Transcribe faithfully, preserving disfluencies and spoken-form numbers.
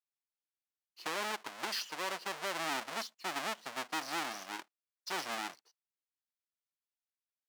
Kra n uqeddic tɣuṛ akabad n yidles d tudlut di Tizi Uzzu, d tajmilt.